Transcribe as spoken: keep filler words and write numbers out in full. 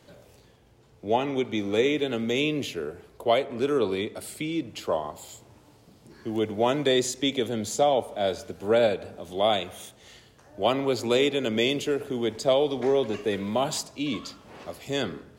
One would be laid in a manger, quite literally a feed trough, who would one day speak of himself as the bread of life. One was laid in a manger who would tell the world that they must eat of him